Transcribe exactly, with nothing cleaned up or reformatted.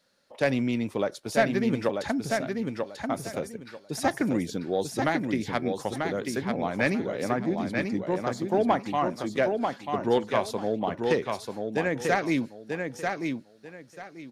any meaningful X percent, didn't even drop ten percent, didn't even drop ten percent. The second reason was the M A C D hadn't crossed the signal line anyway, and I do these weekly broadcasts. For all my clients who get the broadcasts on all my picks, they know exactly, they know exactly, they know exactly